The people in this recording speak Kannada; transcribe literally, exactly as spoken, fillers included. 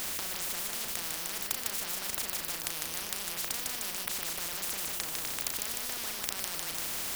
ಅವರ ಸಂಗೀತ ನೃತ್ಯದ ಸಾಮರ್ಥ್ಯದ ಬಗ್ಗೆ ನಮಗೆ ಎಷ್ಟೆಲ್ಲ ನಿರೀಕ್ಷೆ ಭರವಸೆ ಇತ್ತು. ಎಲ್ಲ ಮಣಿಪಾಲ